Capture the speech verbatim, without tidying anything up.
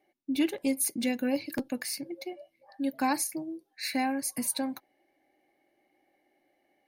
Due to its geographical proximity, Newcastle shares a strong